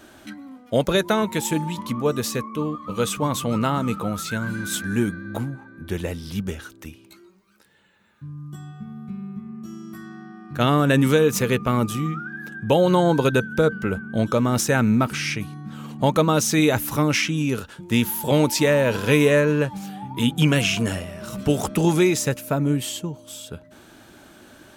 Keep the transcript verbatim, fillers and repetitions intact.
On prétend que celui qui boit de cette eau reçoit en son âme et conscience le goût de la liberté. Quand la nouvelle s'est répandue, bon nombre de peuples ont commencé à marcher, ont commencé à franchir des frontières réelles et imaginaires pour trouver cette fameuse source.